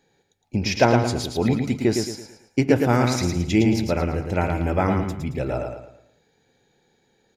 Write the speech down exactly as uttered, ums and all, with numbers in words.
Instanzas politicas ed affars indigens varan da trar inavant vi da la